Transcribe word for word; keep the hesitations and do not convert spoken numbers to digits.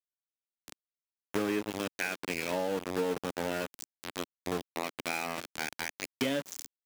really isn't what's happening at all in the world nonetheless. We'll talk about. I, I guess